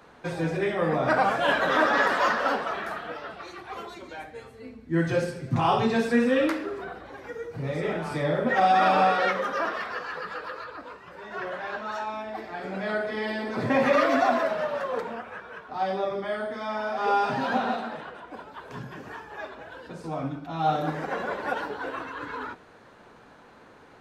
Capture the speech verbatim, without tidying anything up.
Visiting or what? You're just, probably just visiting? Okay, I'm scared. Uh, where am I? I'm an American. I love America. Uh, this one. Um,